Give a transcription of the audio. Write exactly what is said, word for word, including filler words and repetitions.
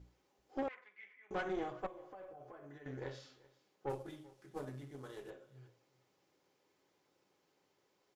Who want to give you money? Uh, five point five million U S for free. People want to give you money like that.